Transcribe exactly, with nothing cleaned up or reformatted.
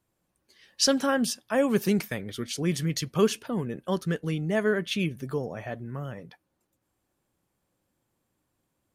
Sometimes I overthink things, which leads me to postpone and ultimately never achieve the goal I had in mind.